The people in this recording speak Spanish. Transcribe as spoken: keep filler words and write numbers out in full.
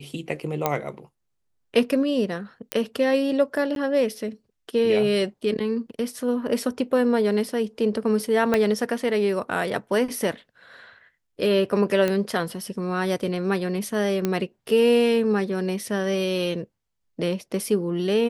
viejita que me lo haga, po. Es que mira, es que hay locales a veces Ya. que tienen esos, esos tipos de mayonesa distintos, como se llama mayonesa casera, y yo digo, ah, ya puede ser. Eh, como que le doy un chance, así como, ah, ya tienen mayonesa de Marqués, mayonesa de, de este Cibulé,